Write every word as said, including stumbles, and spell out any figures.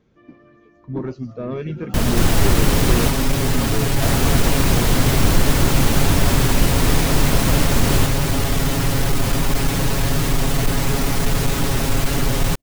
Como resultado del intercambio de